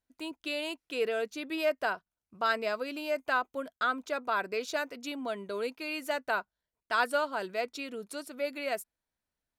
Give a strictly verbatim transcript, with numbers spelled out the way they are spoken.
तीं केळीं केरळचीं बी येता, बांद्यावयलीं येता पूण आमच्या बार्देशांत जी मंडोळी केळी जाता ताजो हलव्याची रूचूच वेगळी आस